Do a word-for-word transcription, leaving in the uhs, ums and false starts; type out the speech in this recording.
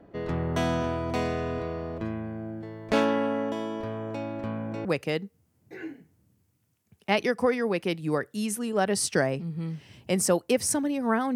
Wicked. At your core, you're wicked. You are easily led astray. Mm-hmm. And so if somebody around